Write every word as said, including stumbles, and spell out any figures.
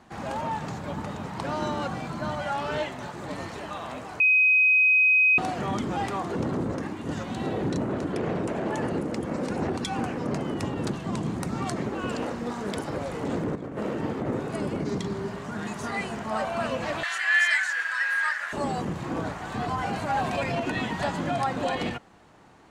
Like,